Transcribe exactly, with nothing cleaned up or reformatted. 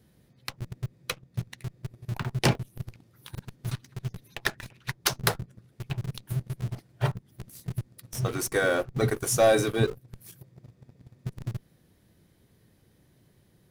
So just gotta look at the size of it.